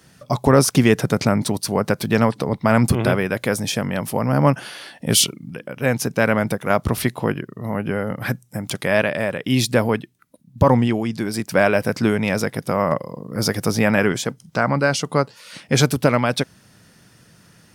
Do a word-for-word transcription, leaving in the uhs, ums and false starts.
akkor az kivéthetetlen cucc volt, tehát ugye ott, ott már nem tudtál uh-huh. védekezni semmilyen formában, és rendszerint erre mentek rá a profik, hogy, hogy hát nem csak erre, erre is, de hogy baromi jó időzítve el lehetett lőni ezeket, a, ezeket az ilyen erősebb támadásokat, és hát utána már csak